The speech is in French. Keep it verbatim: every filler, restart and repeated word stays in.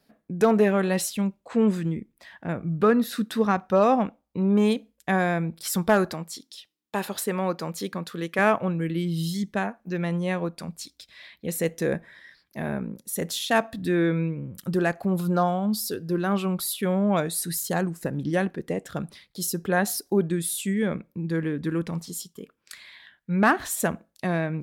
dans des relations convenues, euh, bonnes sous tout rapport, mais euh, qui ne sont pas authentiques. Pas forcément authentiques en tous les cas, on ne les vit pas de manière authentique. Il y a cette, euh, cette chape de, de la convenance, de l'injonction euh, sociale ou familiale peut-être, qui se place au-dessus de, le, de l'authenticité. Mars, euh,